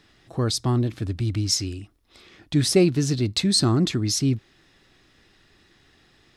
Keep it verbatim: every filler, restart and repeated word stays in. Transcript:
correspondent for the B B C. Doucet visited Tucson to receive